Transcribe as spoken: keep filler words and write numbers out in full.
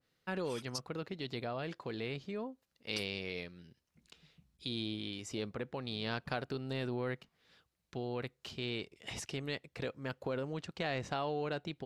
Claro, yo me acuerdo que yo llegaba del colegio em, y siempre ponía Cartoon Network porque es que me, creo, me acuerdo mucho que a esa hora, tipo